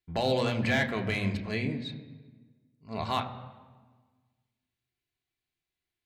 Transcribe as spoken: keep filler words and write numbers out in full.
Bowl of them Jacko beans, please. A little hot.